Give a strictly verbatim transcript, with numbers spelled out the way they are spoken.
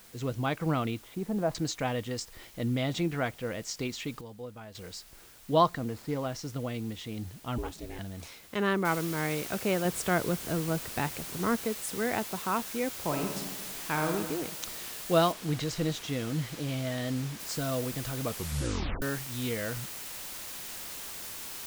is with Mike Aroney, Chief Investment Strategist and Managing Director at State Street Global Advisors. Welcome to C L S's The Weighing Machine. I'm Rusty Hanneman. And I'm Robin Murray. Okay, let's start with a look back at the markets. We're at the half-year point. How are we doing? Well, we just finished June, and so we can talk about the year.